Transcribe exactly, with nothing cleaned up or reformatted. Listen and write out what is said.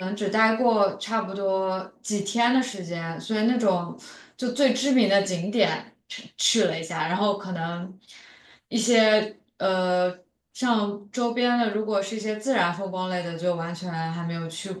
能只待过差不多几天的时间，所以那种就最知名的景点去去了一下，然后可能一些呃像周边的，如果是一些自然风光类的，就完全还没有去